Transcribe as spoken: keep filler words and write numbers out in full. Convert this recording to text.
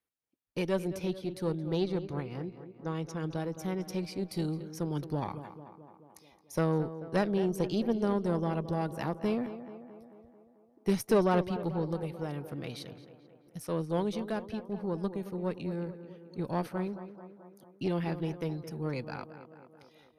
It doesn't take you to a major brand. Nine times out of ten, it takes you to someone's blog. So that means that even though there are a lot of blogs out there, there's still a lot of people who are looking for that information. And so as long as you've got people who are looking for what you're you're offering, you don't have anything to worry about.